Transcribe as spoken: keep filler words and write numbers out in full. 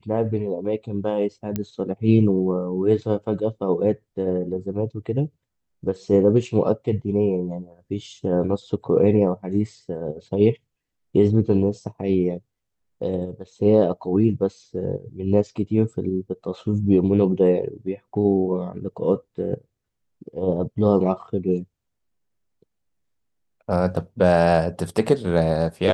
بتلعب بين الأماكن بقى يساعد الصالحين و- ويظهر فجأة في أوقات آه، لازمات وكده. بس ده مش مؤكد دينيا، يعني مفيش آه، نص قرآني أو حديث آه، صحيح يثبت إن لسه حي يعني. آه، بس هي أقاويل بس آه، من ناس كتير في ال- في التصوف بيؤمنوا بده يعني، وبيحكوا عن لقاءات آه، قبلها مع خضر. آه طب آه تفتكر آه في